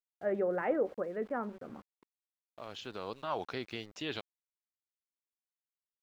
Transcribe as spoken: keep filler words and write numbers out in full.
呃有来有回的这样子的吗？呃，是的，那我可以给你介绍